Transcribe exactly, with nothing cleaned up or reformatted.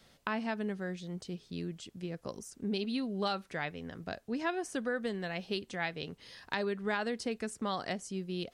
I have an aversion to huge vehicles. Maybe you love driving them, but we have a Suburban that I hate driving. I would rather take a small S U V.